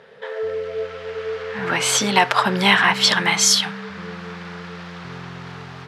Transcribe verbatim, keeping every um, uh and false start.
Voici la première affirmation.